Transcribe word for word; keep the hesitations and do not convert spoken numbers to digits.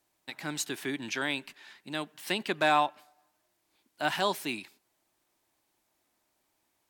When it comes to food and drink, you know, think about a healthy